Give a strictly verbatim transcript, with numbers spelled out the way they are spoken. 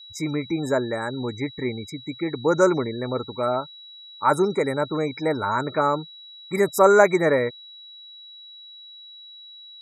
ची मिटींग जाल्ल्यान म्हजी ट्रेनीची तिकेट बदल म्हणिल्लें मरे तुका. आजून केलें ना तुवें इतलें ल्हान काम? कितें चल्लां कितें रे?